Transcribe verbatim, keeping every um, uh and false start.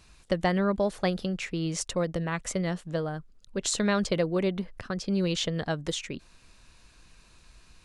the venerable flanking trees toward the Maxineff villa, which surmounted a wooded continuation of the street.